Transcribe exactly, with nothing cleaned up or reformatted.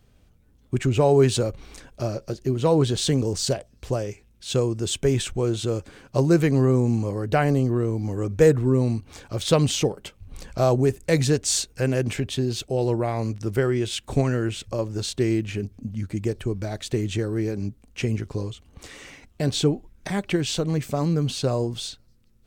which was always a, uh, it was always a single set play. So the space was a, a living room or a dining room or a bedroom of some sort, uh, with exits and entrances all around the various corners of the stage, and you could get to a backstage area and change your clothes. And so actors suddenly found themselves